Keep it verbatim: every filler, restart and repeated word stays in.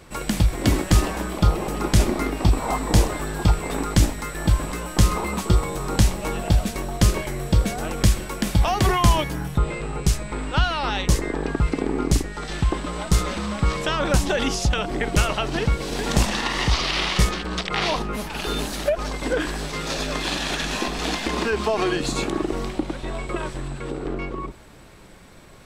Liscia la pierdolata. Ty, Paweł liść.